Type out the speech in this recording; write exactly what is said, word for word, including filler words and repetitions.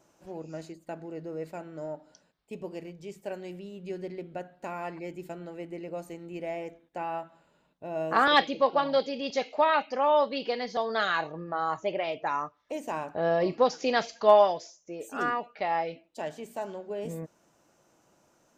Forma ci sta pure dove fanno tipo che registrano i video delle battaglie, ti fanno vedere le cose in diretta, eh, ste Ah, cose tipo qua. quando ti dice qua trovi, che ne so, un'arma segreta, eh, i Esatto, posti nascosti. Ah, sì, ok. cioè ci stanno questi. Mm.